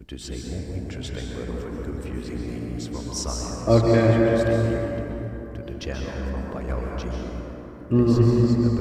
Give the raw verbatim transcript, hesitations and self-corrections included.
To say more interesting but often confusing things from science okay. to the channel from biology. Mm-hmm. This is